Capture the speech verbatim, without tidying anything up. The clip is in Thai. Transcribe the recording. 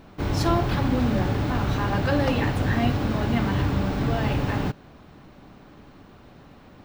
ชอบทำบุญอยู่แล้วหรือเปล่าคะแล้วก็เลยอยากจะให้คุณโน้ตเนี่ยมาทำบุญด้วย